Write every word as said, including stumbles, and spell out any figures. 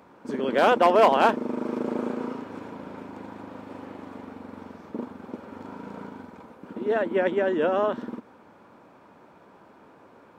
Desligado, dá o véu, né? Ja, ja, ja, ja.